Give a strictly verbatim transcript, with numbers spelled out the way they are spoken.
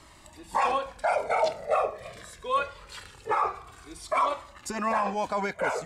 It's good. It's good. It's good. Turn around and walk away, Chris.